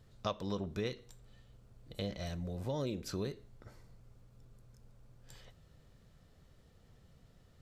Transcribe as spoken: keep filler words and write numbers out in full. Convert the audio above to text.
up a little bit and add more volume to it.